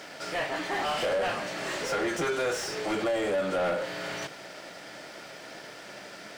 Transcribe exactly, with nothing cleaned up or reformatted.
Okay. So he did this with me, and uh,